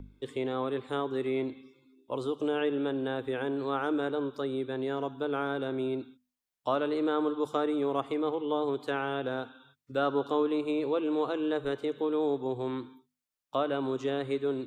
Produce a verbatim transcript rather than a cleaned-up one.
شيخنا وللحاضرين، وارزقنا علما نافعا وعملا طيبا يا رب العالمين. قال الإمام البخاري رحمه الله تعالى: باب قوله والمؤلفة قلوبهم. قال مجاهد: